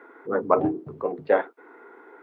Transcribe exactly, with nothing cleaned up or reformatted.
lại bắn con cha